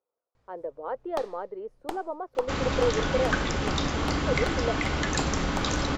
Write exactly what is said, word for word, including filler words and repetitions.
அந்த வாத்தியார் மாதிரி சுலபமா சொல்லி கொடுக்கிற இருக்கிற